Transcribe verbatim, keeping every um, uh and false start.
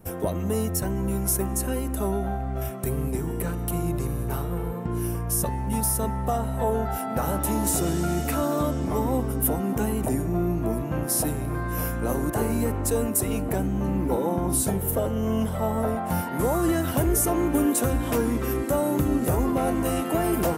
還未曾完成砌圖，定了格紀念那十月十八號那天，誰給我放低了滿是留低一張紙跟我說分開，我若狠心搬出去，當有萬里歸來。